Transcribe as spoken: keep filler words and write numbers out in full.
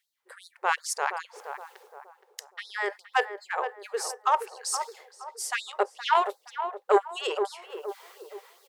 livestock. And, but, you know, it was obvious. So about a week